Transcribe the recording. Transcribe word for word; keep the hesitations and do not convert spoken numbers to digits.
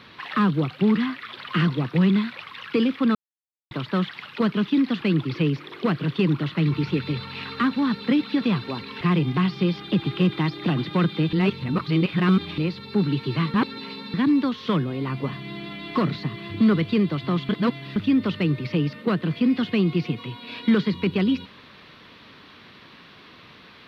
Agua pura, agua buena. Teléfono dos cuatrocientos veintiséis cuatrocientos veintisiete. Agua a precio de agua. Car envases, etiquetas, transporte, les publicidad. Pagando solo el agua. Corsa, novecientos dos cuatrocientos veintiséis cuatrocientos veintisiete. Los especialistas...